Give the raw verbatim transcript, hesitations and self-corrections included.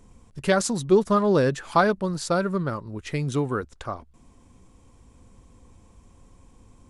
The castle is built on a ledge high up on the side of a mountain which hangs over at the top.